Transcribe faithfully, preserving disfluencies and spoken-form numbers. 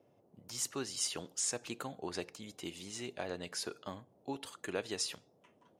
Dispositions s'appliquant aux activités visées à l'annexe un autres que l'aviation.